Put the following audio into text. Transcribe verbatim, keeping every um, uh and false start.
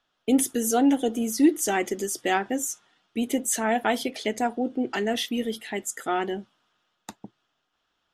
Insbesondere die Südseite des Berges bietet zahlreiche Kletterrouten aller Schwierigkeitsgrade.